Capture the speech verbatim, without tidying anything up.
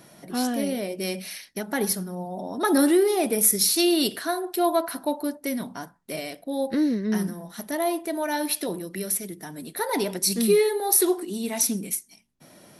たりしはい。て、で、やっぱりその、まあ、ノルウェーですし、環境が過酷っていうのがあって、こう、うんうん。あの、働いてもらう人を呼び寄せるために、かなりやっぱ時給うん。もすごくいいらしいんですね。